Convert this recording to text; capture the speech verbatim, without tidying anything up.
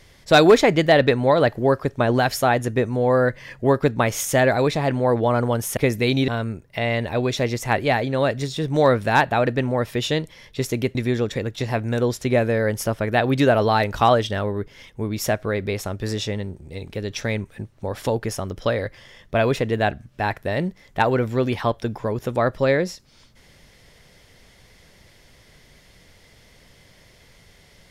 So I wish I did that a bit more, like work with my left sides a bit more, work with my setter. I wish I had more one-on-one set because they need, um, and I wish I just had, yeah, you know what, just, just more of that. That would have been more efficient just to get individual trade, like just have middles together and stuff like that. We do that a lot in college now where we, where we separate based on position and, and get to train and more focus on the player. But I wish I did that back then. That would have really helped the growth of our players.